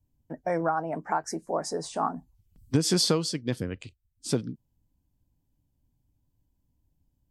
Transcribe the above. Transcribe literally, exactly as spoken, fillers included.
Iranian proxy forces, Sean. This is so significant. So